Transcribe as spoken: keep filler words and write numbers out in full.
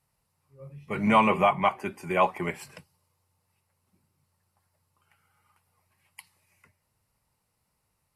But none of that mattered to the alchemist.